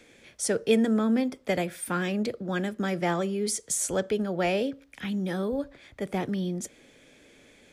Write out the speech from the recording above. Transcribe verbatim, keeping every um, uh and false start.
So in the moment that I find one of my values slipping away, I know that that means